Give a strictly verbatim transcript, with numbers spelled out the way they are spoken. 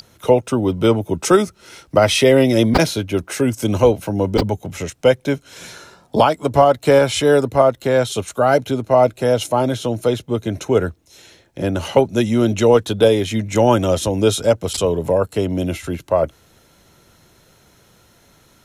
Culture with Biblical Truth by sharing a message of truth and hope from a biblical perspective. Like the podcast, share the podcast, subscribe to the podcast, find us on Facebook and Twitter, and hope that you enjoy today as you join us on this episode of R K Ministries Podcast.